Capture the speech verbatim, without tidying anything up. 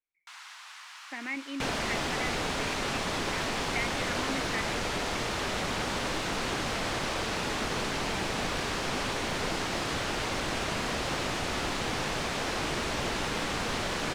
و من این رو در تمام شرایط